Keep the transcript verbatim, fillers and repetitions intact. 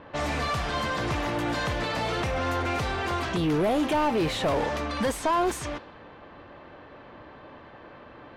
Die Ray Garvey Show. The songs